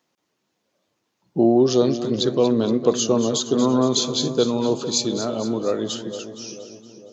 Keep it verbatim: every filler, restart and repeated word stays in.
Ho usen principalment persones que no necessiten una oficina amb horaris fixos.